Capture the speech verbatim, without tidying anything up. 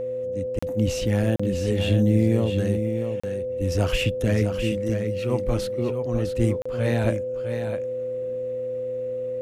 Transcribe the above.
des techniciens, des ingénieurs, des, des architectes, des, des gens, parce qu'on était prêts à,